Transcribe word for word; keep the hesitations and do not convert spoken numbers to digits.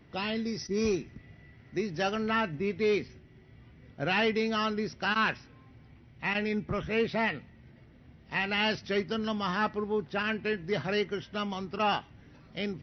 Kindly see these Jagannath deities riding on these carts and in procession. And as Chaitanya Mahaprabhu chanted the Hare Krishna mantra in